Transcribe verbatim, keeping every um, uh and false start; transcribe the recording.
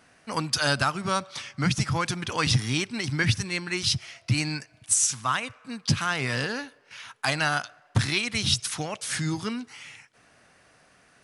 Und äh, darüber möchte ich heute mit euch reden. Ich möchte nämlich den zweiten Teil einer Predigt fortführen,